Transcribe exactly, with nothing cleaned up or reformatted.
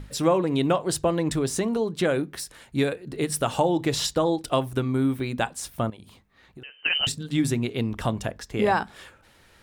It's rolling. You're not responding to a single jokes. You're, it's the whole gestalt of the movie that's funny. Just using it in context here. Yeah.